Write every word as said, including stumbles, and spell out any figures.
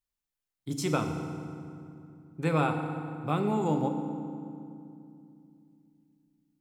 いちばん。では番号をも